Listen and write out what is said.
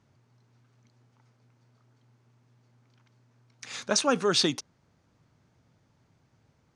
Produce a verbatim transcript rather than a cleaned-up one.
That's why verse eighteen